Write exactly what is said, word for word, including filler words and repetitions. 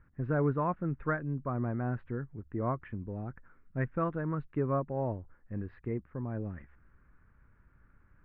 As I was often threatened by my master with the auction block, I felt I must give up all and escape for my life.